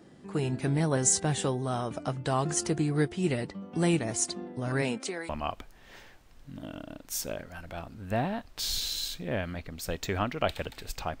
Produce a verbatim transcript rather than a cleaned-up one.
Queen Camilla's special love of dogs to be repeated. Latest, Lorraine Thierry. I'm up. Uh, let's say around about that. Yeah, make him say two hundred. I could just type